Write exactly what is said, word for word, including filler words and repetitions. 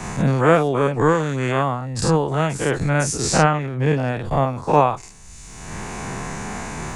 and revel in whirling beyond until at length there commenced the sound of midnight upon the clock.